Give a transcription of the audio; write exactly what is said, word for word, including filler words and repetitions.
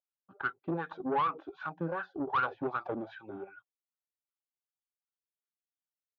que Kenneth Ward s'intéresse aux relations internationales.